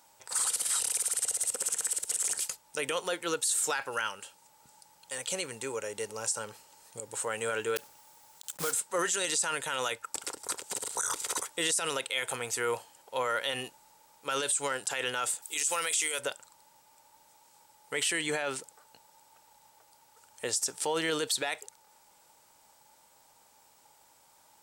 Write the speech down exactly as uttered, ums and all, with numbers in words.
Like, don't let your lips flap around. And I can't even do what I did last time, well, before I knew how to do it. But originally it just sounded kind of like, it just sounded like air coming through, or, and my lips weren't tight enough. You just want to make sure you have the, make sure you have, is to fold your lips back.